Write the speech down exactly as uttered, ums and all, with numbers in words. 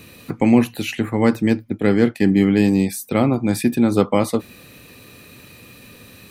Это поможет отшлифовать методы проверки объявлений стран относительно запасов